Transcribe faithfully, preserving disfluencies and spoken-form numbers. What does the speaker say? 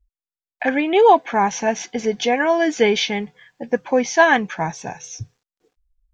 A renewal process is a generalization of the Poisson process.